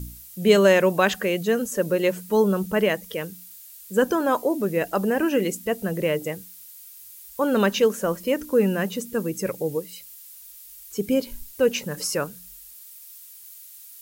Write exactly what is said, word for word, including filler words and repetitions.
Белая рубашка и джинсы были в полном порядке, зато на обуви обнаружились пятна грязи. Он намочил салфетку и начисто вытер обувь. Теперь точно все.